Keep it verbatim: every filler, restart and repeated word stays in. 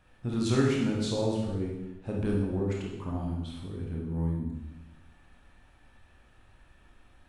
The desertion at Salisbury had been the worst of crimes, for it had ruined